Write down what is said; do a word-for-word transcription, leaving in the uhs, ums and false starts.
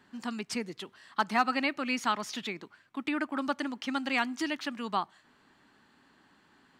ബന്ധം വിച്ഛേദിച്ചു. അധ്യാപകനെ police arrest ചെയ്തു. കുട്ടിയുടെ കുടുംബത്തിന് മുഖ്യമന്ത്രി അഞ്ചു ലക്ഷം രൂപ